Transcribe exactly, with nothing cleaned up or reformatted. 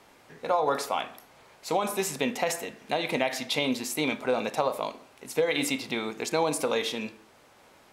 It all works fine. So once this has been tested, now you can actually change this theme and put it on the telephone. It's very easy to do. There's no installation.